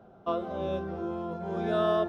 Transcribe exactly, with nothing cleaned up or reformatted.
Alleluia,